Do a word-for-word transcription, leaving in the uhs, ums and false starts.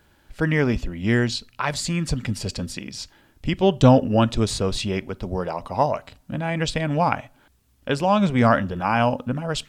For nearly three years, I've seen some consistencies. People don't want to associate with the word alcoholic, and I understand why. As long as we aren't in denial, then my, res-